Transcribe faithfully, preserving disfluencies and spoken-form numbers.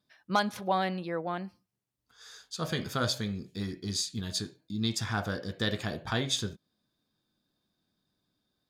month one, year one? So I think the first thing is, is you know, to you need to have a, a dedicated page to